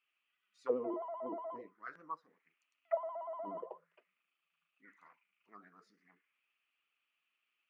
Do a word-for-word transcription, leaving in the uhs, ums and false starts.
So, oh, hey, why is my mouse not working? Oh, you're caught. I don't know, let's see again.